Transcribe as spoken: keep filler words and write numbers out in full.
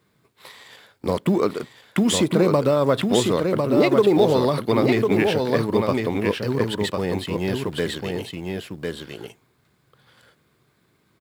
No tu, tu no, si tu, treba dávať tu pozor. Si treba dávať niekto by mohol ľahko namietnúť, že Európa v tom, že európski spojenci nie sú bez viny.